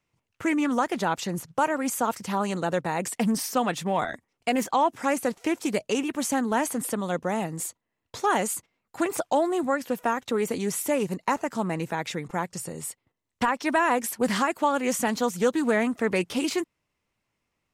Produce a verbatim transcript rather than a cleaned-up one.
premium luggage options, buttery soft Italian leather bags, and so much more. And is all priced at fifty to eighty percent less than similar brands. Plus, Quince only works with factories that use safe and ethical manufacturing practices. Pack your bags with high-quality essentials you'll be wearing for vacation